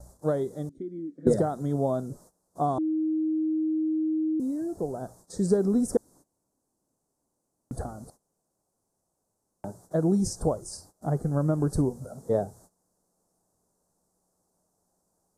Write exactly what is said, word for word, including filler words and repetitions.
right? And Katie has yeah. gotten me one. Um, yeah, the last, she's at least got two times. At least twice. I can remember two of them. Yeah.